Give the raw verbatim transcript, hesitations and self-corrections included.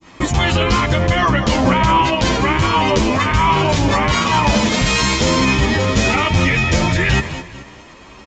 Squeezing like a merry-go-round, round, round, round.